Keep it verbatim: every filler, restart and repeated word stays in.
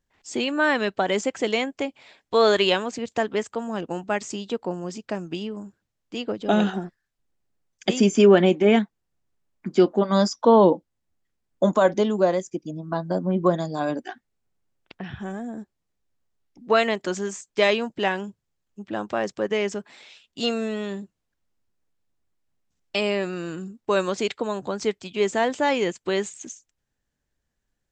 Sí, mae, me parece excelente. Podríamos ir tal vez como a algún barcillo con música en vivo, digo yo, ¿verdad? Ajá. Sí, Sí, sí, buena idea. Yo conozco un par de lugares que tienen bandas muy buenas, la verdad. ajá. Bueno, entonces ya hay un plan, un plan para después de eso. Y mm, em, podemos ir como a un conciertillo de salsa y después